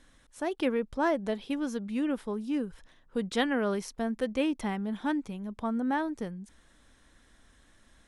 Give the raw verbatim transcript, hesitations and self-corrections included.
Psyche replied that he was a beautiful youth who generally spent the daytime in hunting upon the mountains.